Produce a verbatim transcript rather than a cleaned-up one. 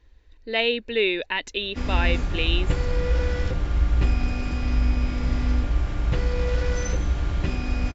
Lay blue at E five, please.